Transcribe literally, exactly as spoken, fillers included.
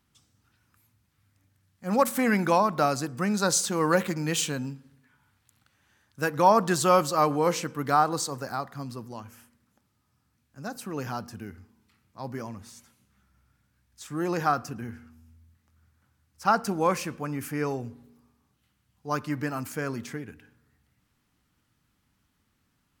And what fearing God does, it brings us to a recognition that God deserves our worship regardless of the outcomes of life. And that's really hard to do, I'll be honest. It's really hard to do. It's hard to worship when you feel like you've been unfairly treated.